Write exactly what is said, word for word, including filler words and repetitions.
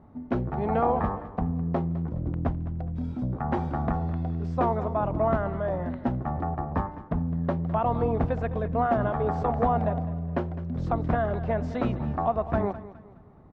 You know, this song is about a blind man. If I don't mean physically blind, I mean someone that sometimes can see other things